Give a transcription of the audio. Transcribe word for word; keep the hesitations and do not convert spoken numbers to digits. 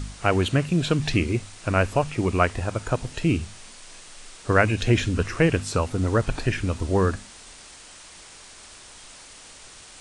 "I was making some tea, and I thought you would like to have a cup of tea." Her agitation betrayed itself in the repetition of the word.